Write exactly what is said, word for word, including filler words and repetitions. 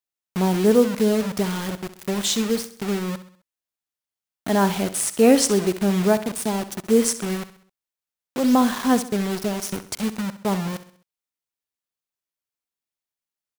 My little girl died before she was three, and I had scarcely become reconciled to this grief when my husband was also taken from me.